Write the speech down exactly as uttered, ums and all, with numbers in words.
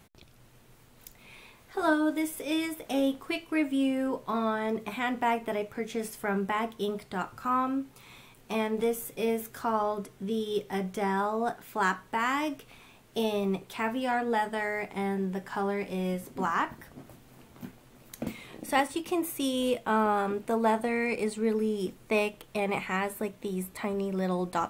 Hello, this is a quick review on a handbag that I purchased from bag inc dot com, and this is called the Adele Flap Bag in caviar leather, and the color is black. So as you can see, um, the leather is really thick and it has like these tiny little dots